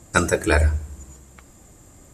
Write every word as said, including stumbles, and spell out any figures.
Santa Clara.